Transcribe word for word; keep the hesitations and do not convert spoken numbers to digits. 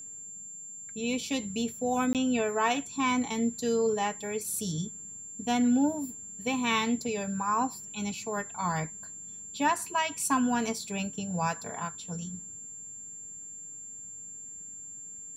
You should be forming your right hand into letter C. Then move the hand to your mouth in a short arc, just like someone is drinking water actually.